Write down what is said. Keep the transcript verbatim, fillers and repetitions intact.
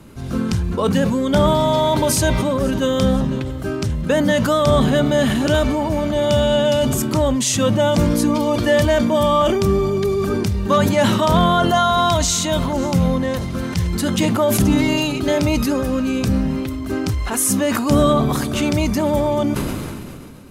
با دبونامو سپردم به نگاه مهربونت، گم شدم تو دل بارون با یه حال عاشقونه. تو که گفتی نمیدونی، پس بگو کی میدون.